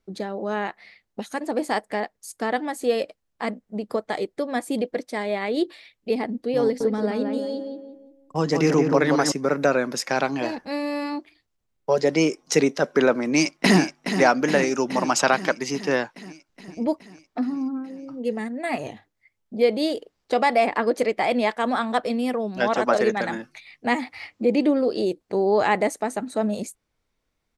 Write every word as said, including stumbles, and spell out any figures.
Jawa. Bahkan sampai saat ka- sekarang masih ad- di kota itu masih dipercayai dihantui oleh Sumalaini. Oh, jadi rumornya masih beredar ya sampai sekarang ya? Mm-mm. Oh, jadi cerita film ini diambil dari rumor masyarakat di situ ya? Buk, hmm, gimana ya? Jadi coba deh aku ceritain ya, kamu anggap ini Ya, rumor coba atau ceritain gimana? aja. Nah, jadi dulu itu ada sepasang suami istri